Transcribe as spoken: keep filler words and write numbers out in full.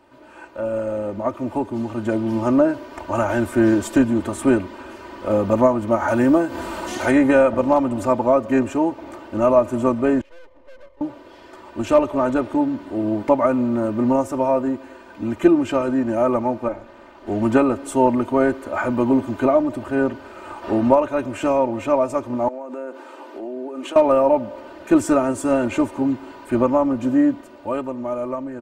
معكم اخوكم المخرج ابو مهنا، وانا الحين في استوديو تصوير برنامج مع حليمه. الحقيقه برنامج مسابقات جيم شو ينعرض على تلفزيون دبي، وان شاء الله يكون عجبكم. وطبعا بالمناسبه هذه لكل مشاهديني على موقع ومجله صور الكويت احب اقول لكم كل عام وانتم بخير، ومبارك عليكم الشهر، وان شاء الله عساكم من عواده، وان شاء الله يا رب كل سنه عن سنه نشوفكم في برنامج جديد، وايضا مع الاعلاميه